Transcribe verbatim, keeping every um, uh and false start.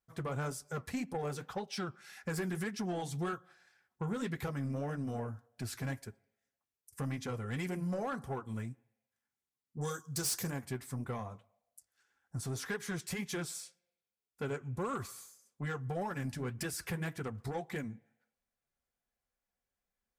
about as a people, as a culture, as individuals, we're, we're really becoming more and more disconnected from each other. And even more importantly, we're disconnected from God. And so the scriptures teach us that at birth, we are born into a disconnected, a broken,